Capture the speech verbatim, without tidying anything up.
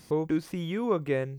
Hope to see you again.